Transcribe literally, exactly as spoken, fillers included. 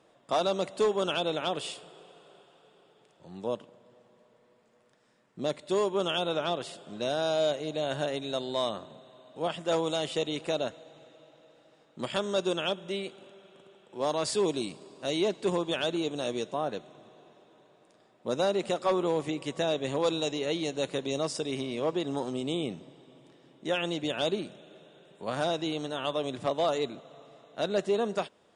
قال مكتوب على العرش، انظر، مكتوب على العرش لا إله إلا الله وحده لا شريك له محمد عبدي ورسولي أيدته بعلي بن أبي طالب. وذلك قوله في كتابه هو الذي أيدك بنصره وبالمؤمنين، يعني بعلي. وهذه من أعظم الفضائل التي لم تحصل